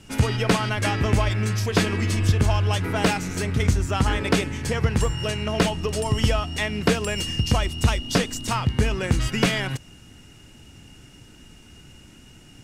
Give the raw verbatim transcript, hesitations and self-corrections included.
For your mind, I got the right nutrition. We keep shit hard like fat asses in cases of Heineken. Here in Brooklyn, home of the warrior and villain. Trife type chicks, top villains, the anthem.